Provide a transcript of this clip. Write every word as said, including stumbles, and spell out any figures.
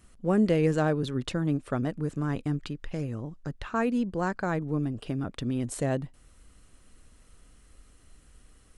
One day as I was returning from it with my empty pail, a tidy black-eyed woman came up to me and said,